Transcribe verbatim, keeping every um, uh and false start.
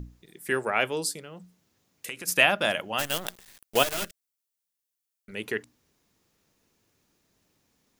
if you're rivals, you know, take a stab at it. Why not? Why not make your